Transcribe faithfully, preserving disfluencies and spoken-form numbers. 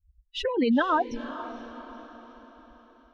Surely not.